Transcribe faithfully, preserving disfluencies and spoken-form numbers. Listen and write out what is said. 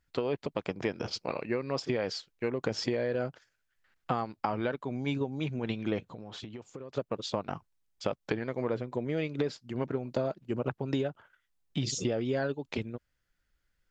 Todo esto para que entiendas. Bueno, yo no hacía eso. Yo lo que hacía era am, hablar conmigo mismo en inglés, como si yo fuera otra persona. O sea, tenía una conversación conmigo en inglés, yo me preguntaba, yo me respondía, y si había algo que no